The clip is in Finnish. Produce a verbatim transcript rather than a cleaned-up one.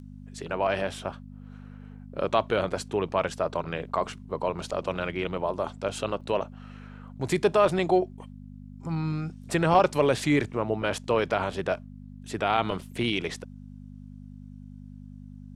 siinä vaiheessa. Tappiohan tästä tuli parista tonnia, kaksisataa kolmesataa tonnia ainakin ilmivalta, taisi sanoa tuolla. Mutta sitten taas niinku, mm, sinne Hartwallille siirtymä mun mielestä toi tähän sitä, sitä M M-fiilistä.